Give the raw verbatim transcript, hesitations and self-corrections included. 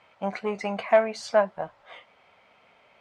including Kerry Slugger.